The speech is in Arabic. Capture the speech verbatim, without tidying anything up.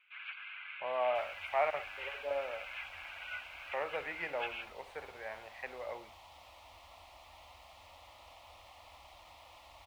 هو فعلا القرار ده القرار ده بيجي لو الأسر يعني حلوة قوي.